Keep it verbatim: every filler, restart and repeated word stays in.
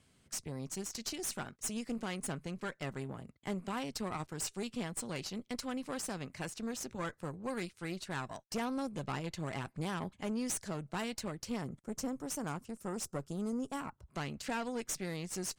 experiences to choose from, so you can find something for everyone. And Viator offers free cancellation and twenty-four seven customer support for worry-free travel. Download the Viator app now and use code Viator ten for ten percent off your first booking in the app. Find travel experiences